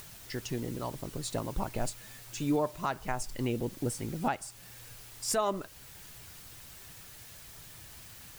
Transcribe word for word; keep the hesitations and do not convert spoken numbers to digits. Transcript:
or TuneIn and all the fun places to download podcasts to your podcast-enabled listening device. Some